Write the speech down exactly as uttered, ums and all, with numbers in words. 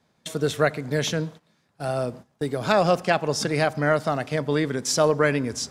for this recognition. Uh, the Ohio Health Capital City Half Marathon, I can't believe it, it's celebrating its